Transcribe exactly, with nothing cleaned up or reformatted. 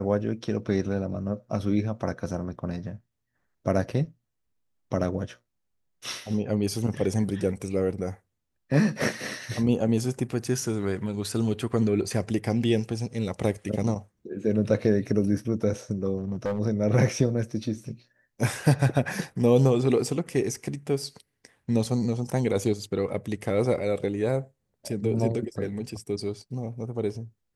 paraguayo y quiero pedirle la mano a su hija para casarme con ella. ¿Para qué? Paraguayo. A mí, a mí esos me parecen brillantes, la verdad. A mí, a mí esos tipos de chistes me, me gustan mucho cuando lo- se aplican bien pues, en, en la práctica, ¿no? Se nota que, que los disfrutas, lo notamos en la reacción a este chiste. No, no, solo, solo que escritos no son, no son tan graciosos, pero aplicados a, a la realidad, siento, No, siento que se ven muy chistosos. No, ¿no te parece?